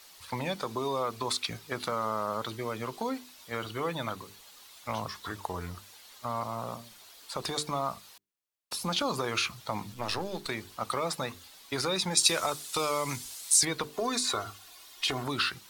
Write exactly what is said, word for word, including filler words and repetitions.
У меня это было доски. Это разбивание рукой и разбивание ногой. Вот. Прикольно. Соответственно, сначала сдаешь там на желтый, на красный. И в зависимости от цвета пояса, чем выше,